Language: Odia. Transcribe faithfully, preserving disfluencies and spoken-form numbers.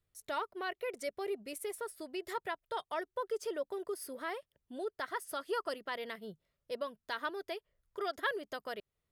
ଷ୍ଟକ୍ ମାର୍କେଟ୍ ଯେପରି ବିଶେଷ ସୁବିଧାପ୍ରାପ୍ତ ଅଳ୍ପ କିଛି ଲୋକଙ୍କୁ ସୁହାଏ, ମୁଁ ତାହା ସହ୍ୟ କରିପାରେ ନାହିଁ ଏବଂ ତାହା ମୋତେ କ୍ରୋଧାନ୍ୱିତ କରେ।